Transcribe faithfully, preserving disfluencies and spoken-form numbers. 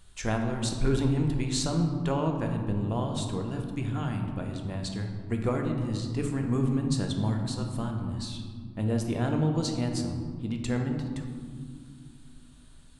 Traveler, supposing him to be some dog that had been lost or left behind by his master, regarded his different movements as marks of fondness, and as the animal was handsome, he determined to